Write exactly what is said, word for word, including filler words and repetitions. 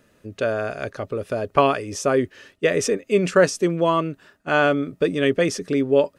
and uh, a couple of third parties. So yeah, it's an interesting one. Um, but, you know, basically what